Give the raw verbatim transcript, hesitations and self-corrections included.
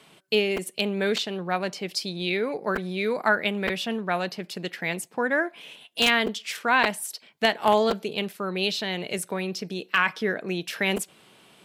is in motion relative to you, or you are in motion relative to the transporter, and trust that all of the information is going to be accurately transported